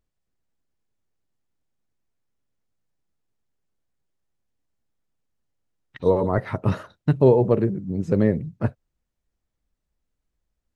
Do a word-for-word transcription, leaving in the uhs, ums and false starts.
هو معاك حق. هو اوفر ريتد من زمان.